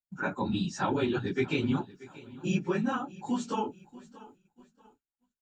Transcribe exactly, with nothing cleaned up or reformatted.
o sea, con mis abuelos de pequeño. Y pues nada, justo